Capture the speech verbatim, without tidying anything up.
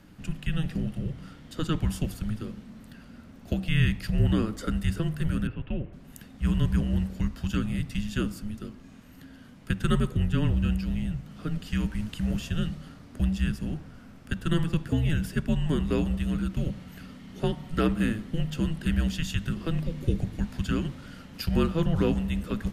쫓기는 경우도 찾아볼 수 없습니다. 거기에 규모나 잔디 상태 면에서도 여느 명문 골프장에 뒤지지 않습니다. 베트남의 공장을 운영 중인 한 기업인 김호 씨는 본지에서 베트남에서 평일 세 번만 라운딩을 해도 남해, 홍천, 대명 씨씨드 한국 고급 골프장 주말 하루 라운딩 가격